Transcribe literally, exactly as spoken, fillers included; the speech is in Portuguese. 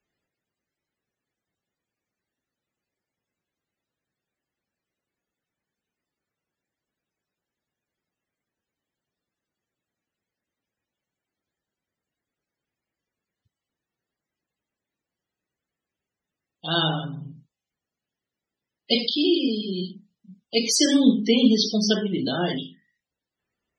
Ah, é que, é que você não tem responsabilidade.